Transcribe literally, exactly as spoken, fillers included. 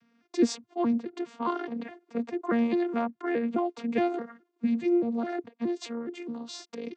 disappointed to find that the grain evaporated altogether, leaving the lead in its original state.